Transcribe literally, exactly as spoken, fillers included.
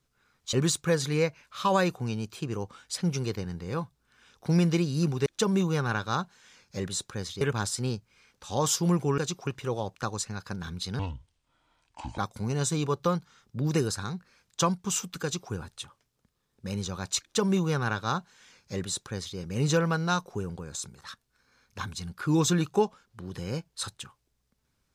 엘비스 프레슬리의 하와이 공연이 티비로 생중계되는데요. 국민들이 이 무대 전 미국의 나라가 엘비스 프레슬리를 봤으니 더 숨을 골라지 골 필요가 없다고 생각한 남진은 응. 나 공연에서 입었던 무대 의상 점프 수트까지 구해왔죠. 매니저가 직접 미국의 나라가 엘비스 프레슬리의 매니저를 만나 구해온 거였습니다. 남진은 그 옷을 입고 무대에 섰죠.